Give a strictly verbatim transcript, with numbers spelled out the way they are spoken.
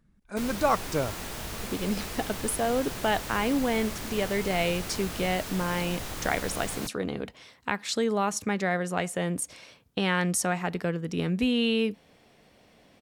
And the doctor. The beginning of the episode, but I went the other day to get my driver's license renewed. Actually lost my driver's license, and so I had to go to the D M V.